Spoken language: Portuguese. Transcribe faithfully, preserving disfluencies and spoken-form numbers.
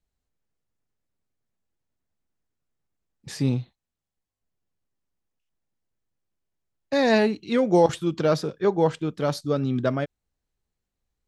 Sim. É, eu gosto do traço, eu gosto do traço do anime da